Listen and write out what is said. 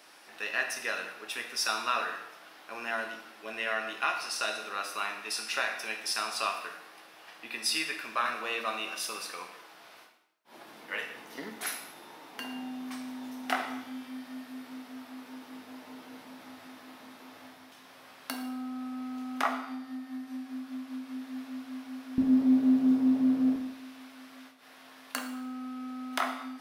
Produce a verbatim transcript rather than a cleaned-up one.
They add together, which make the sound louder, and when they are, the, when they are on the opposite sides of the rust line, they subtract to make the sound softer. You can see the combined wave on the oscilloscope. Ready? Mm-hmm.